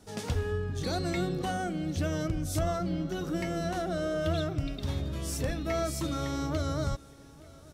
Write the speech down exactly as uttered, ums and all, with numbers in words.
Canımdan can sandığım sevdasına